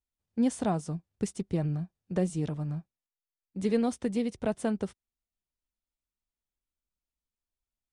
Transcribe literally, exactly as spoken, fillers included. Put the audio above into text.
Не сразу, постепенно, дозированно. девяносто девять процентов